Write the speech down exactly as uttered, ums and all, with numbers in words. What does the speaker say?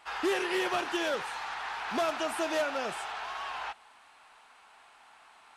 Ir įvartis! Mantas Savėnas!